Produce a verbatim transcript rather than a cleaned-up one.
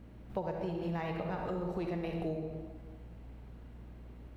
ปกติมีอะไรก็แบบเออคุยกันในกลุ่ม